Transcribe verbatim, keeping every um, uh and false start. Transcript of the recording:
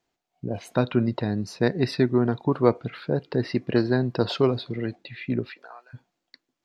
La statunitense esegue una curva perfetta e si presenta sola sul rettifilo finale.